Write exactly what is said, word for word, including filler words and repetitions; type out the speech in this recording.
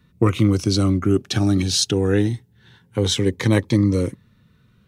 working with his own group, telling his story. I was sort of connecting the